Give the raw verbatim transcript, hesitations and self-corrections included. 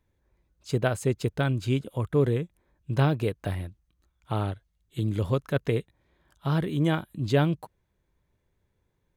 ᱪᱮᱫᱟᱜ ᱥᱮ ᱪᱮᱛᱟᱱ ᱡᱷᱤᱡ ᱚᱴᱳᱨᱮ ᱫᱟᱜ ᱮᱫ ᱛᱟᱦᱮᱸᱫ ᱟᱨ ᱤᱧ ᱞᱚᱦᱚᱫ ᱠᱟᱛᱮ ᱟᱨ ᱤᱧᱟᱹᱜ ᱡᱟᱝ